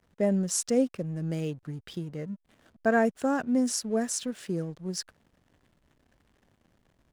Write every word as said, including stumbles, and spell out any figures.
been mistaken," the maid repeated. "But I thought Miss Westerfield was